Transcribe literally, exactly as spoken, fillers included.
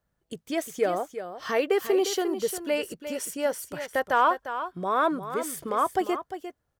इत्यस्य है definition display इत्यस्य स्पष्टता मां विस्मापयत्।